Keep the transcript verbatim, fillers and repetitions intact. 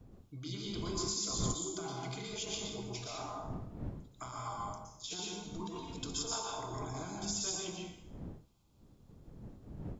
Bílí dvojici střelců tak vykryje všechny poučka a Chen bude mít docela problém s svým